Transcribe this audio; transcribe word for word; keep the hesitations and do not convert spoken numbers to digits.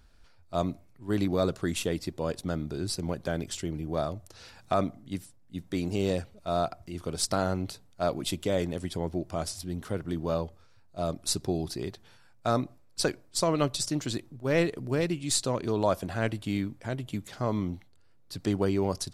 um, really well appreciated by its members and went down extremely well. Um, you've you've been here. Uh, you've got a stand, uh, which again, every time I've walked past, has been incredibly well um, supported. Um, so, Simon, I'm just interested. Where where did you start your life, and how did you how did you come to be where you are today?